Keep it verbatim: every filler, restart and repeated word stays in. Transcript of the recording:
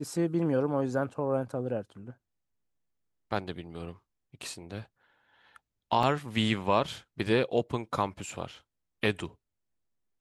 İkisi bilmiyorum, o yüzden torrent alır her türlü. Ben de bilmiyorum ikisinde. R V var. Bir de Open Campus var. Edu.